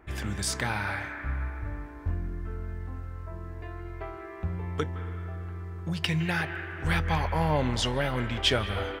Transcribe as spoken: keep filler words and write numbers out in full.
through the sky. But we cannot wrap our arms around each other.